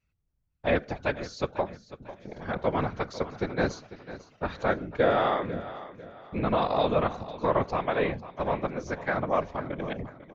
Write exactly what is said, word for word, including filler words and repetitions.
هي بتحتاج الثقة. يعني طبعا أحتاج ثقة الناس، أحتاج آم، إن أنا أقدر آخد قرارات عملية. طبعا ده من الذكاء، أنا بعرف أعمل منه.